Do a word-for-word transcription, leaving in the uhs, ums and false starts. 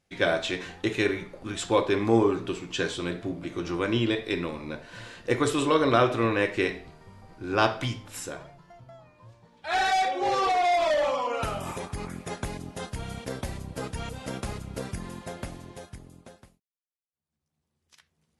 efficace e che riscuote molto successo nel pubblico giovanile e non. E questo slogan altro non è che la pizza. È buona!